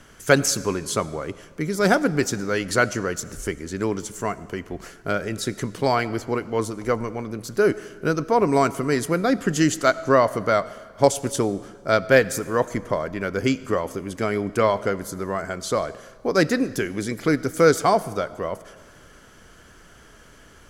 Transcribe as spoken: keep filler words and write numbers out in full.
defensible in some way, because they have admitted that they exaggerated the figures in order to frighten people uh, into complying with what it was that the government wanted them to do. And the bottom line for me is when they produced that graph about hospital uh, beds that were occupied, you know, the heat graph that was going all dark over to the right-hand side, what they didn't do was include the first half of that graph,